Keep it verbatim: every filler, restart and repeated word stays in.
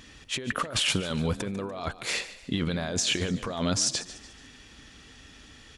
She had crushed them within the rock, even as she had promised.